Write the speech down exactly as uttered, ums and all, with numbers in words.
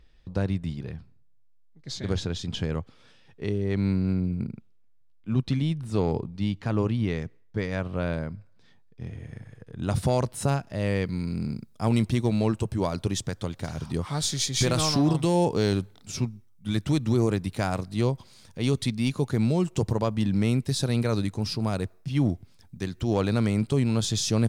da ridire. Devo essere sincero. Ehm, l'utilizzo di calorie per eh, la forza è, mh, ha un impiego molto più alto rispetto al cardio. Ah, sì, sì, per sì, assurdo, no, no. Eh, sulle tue due ore di cardio, io ti dico che molto probabilmente sarai in grado di consumare più del tuo allenamento in una sessione